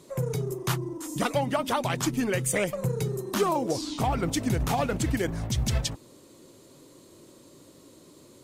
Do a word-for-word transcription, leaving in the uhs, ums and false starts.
Y'all own y'all can't buy chicken legs, eh? Yo, call them chicken it, call them chicken it.